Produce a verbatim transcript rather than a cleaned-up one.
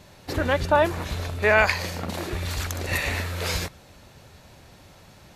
Next time? Yeah.